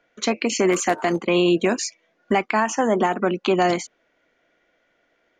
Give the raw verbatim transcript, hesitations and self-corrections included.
lucha que se desata entre ellos, la casa del árbol queda destruida.